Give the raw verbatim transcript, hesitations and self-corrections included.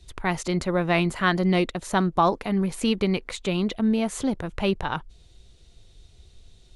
pressed into Ravone's hand a note of some bulk and received in exchange a mere slip of paper.